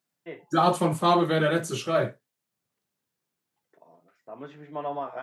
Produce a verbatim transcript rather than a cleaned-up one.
Diese Art von Farbe wäre der letzte Schrei. Boah, da muss ich mich mal nochmal rein.